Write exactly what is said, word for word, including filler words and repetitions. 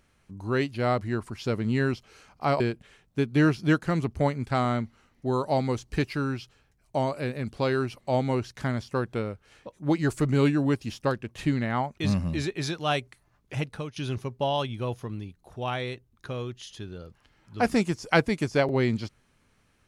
Great job here for seven years. I that, that there's there comes a point in time where almost pitchers uh, and, and players almost kind of start to what you're familiar with. You start to tune out. Is mm-hmm. is is it like head coaches in football? You go from the quiet coach to the. the I think it's I think it's that way in just